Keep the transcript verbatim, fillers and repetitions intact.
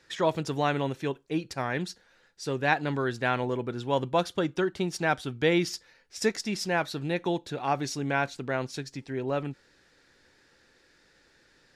extra offensive linemen on the field eight times, so that number is down a little bit as well. The Bucs played thirteen snaps of base, sixty snaps of nickel to obviously match the Browns' sixty-three eleven.